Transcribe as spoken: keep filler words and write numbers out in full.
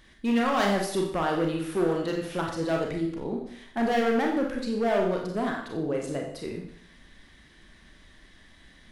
You know I have stood by when you fawned and flattered other people, and I remember pretty well what that always led to.